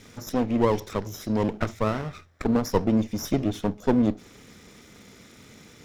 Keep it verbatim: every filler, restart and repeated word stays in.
L'ancien village traditionnel Afar commence à bénéficier de son premier